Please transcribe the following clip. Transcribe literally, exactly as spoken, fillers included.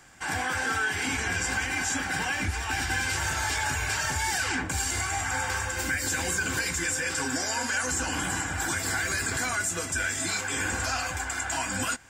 Parker, he has made some plays like this. Mac Jones and the Patriots head to warm Arizona, where Kyler and the Cards look to heat it up on Monday.